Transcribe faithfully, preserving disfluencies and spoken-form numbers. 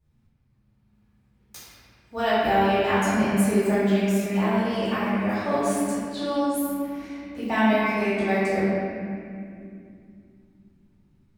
What up, y'all? You're now tuned into From Dreams to Reality. I am your host, Jules, the founder and creative director